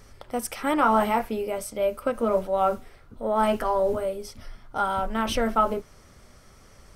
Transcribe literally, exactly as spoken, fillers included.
that's kind of all I have for you guys today. A quick little vlog, like always. Uh, I'm not sure if I'll be